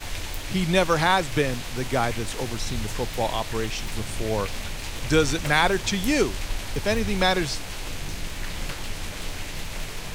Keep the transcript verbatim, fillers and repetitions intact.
He never has been the guy that's overseen the football operations before. Does it matter to you? If anything matters